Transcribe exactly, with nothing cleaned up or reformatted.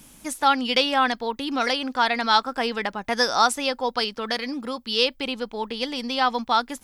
பாகிஸ்தான் இடையேயான போட்டி மழையின் காரணமாக கைவிடப்பட்டது. ஆசிய கோப்பை தொடரின் குரூப் ஏ பிரிவு போட்டியில் இந்தியாவும் பாகிஸ்தான்